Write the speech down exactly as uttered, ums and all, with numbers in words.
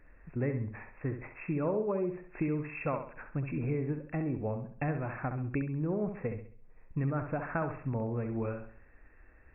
Lynn says she always feels shocked when she hears of anyone ever having been naughty, no matter how small they were.